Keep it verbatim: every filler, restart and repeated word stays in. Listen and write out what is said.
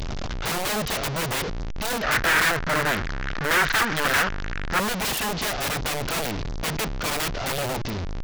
हंगामच्या अगोदर तीन आठवड्यांपूर्वी मौसम याला इमिग्रेशनच्या आरोपांखाली अटक करण्यात आली होती.